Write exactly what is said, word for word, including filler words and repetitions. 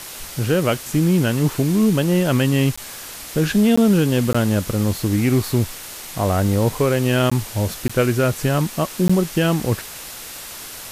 že vakcíny na ňu fungujú menej a menej, takže nie len, že nebránia prenosu vírusu, ale ani ochoreniam, hospitalizáciám a úmrtiam od